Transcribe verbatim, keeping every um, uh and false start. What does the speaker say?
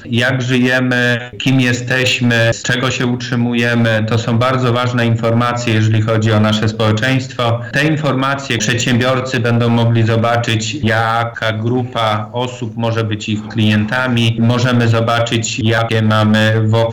jak żyjemy, kim jesteśmy, z czego się utrzymujemy. To są bardzo ważne informacje, jeżeli chodzi o nasze społeczeństwo. Te informacje przedsiębiorcy będą mogli zobaczyć, jaka grupa osób może być ich klientami. Możemy zobaczyć, jakie mamy w